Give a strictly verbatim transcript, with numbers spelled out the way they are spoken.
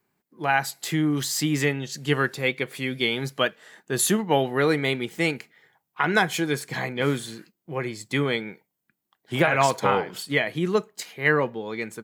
last two seasons, give or take a few games, but the Super Bowl really made me think, I'm not sure this guy knows what he's doing. He got at all times. Yeah, he looked terrible against the